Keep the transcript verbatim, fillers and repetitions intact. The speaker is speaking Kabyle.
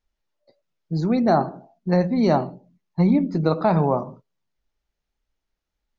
Zwina, Dahbiya, heyyimt-d lqahwa.